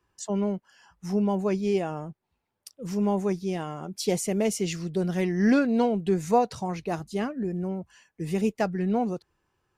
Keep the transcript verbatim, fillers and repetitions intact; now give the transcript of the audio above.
son nom, vous m'envoyez un vous m'envoyez un petit S M S et je vous donnerai le nom de votre ange gardien, le nom, le véritable nom de votre